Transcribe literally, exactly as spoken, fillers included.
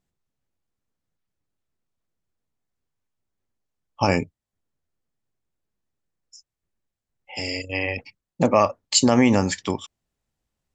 はい。へえ。なんか、ちなみになんですけど、